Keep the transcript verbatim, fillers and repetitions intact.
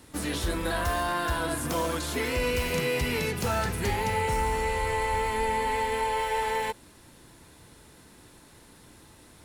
Тишина звучит в ответ.